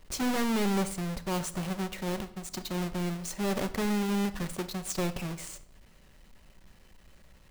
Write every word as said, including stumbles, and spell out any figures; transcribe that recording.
Two young men listened whilst the heavy tread of Mister Jolly was heard echoing along the passage and staircase.